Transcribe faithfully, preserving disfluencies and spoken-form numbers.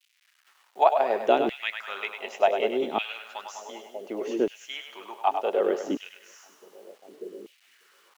What I have done with my colleague is like any other constituency to look after the residents.